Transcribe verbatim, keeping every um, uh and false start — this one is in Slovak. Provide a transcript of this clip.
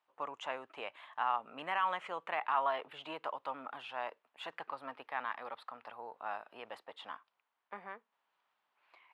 odporúčajú tie uh, minerálne filtre, ale vždy je to o tom, že všetká kozmetika na európskom trhu uh, je bezpečná. Uh-huh.